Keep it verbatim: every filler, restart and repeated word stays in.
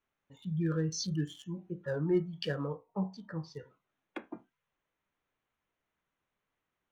Figuré ci-dessous est un médicament anticancéreux.